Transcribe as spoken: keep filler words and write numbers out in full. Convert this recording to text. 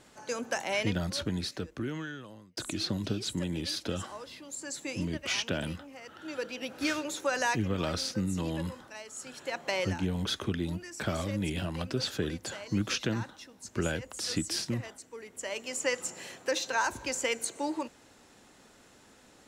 Finanzminister Blümel und Gesundheitsminister Mückstein überlassen nun Regierungskollegen Karl Nehammer das Feld. Mückstein bleibt sitzen. Das Strafgesetzbuch